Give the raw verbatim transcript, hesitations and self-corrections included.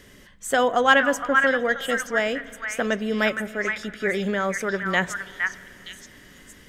So a lot of us prefer to work this way. Some of you might prefer to keep your emails sort of nested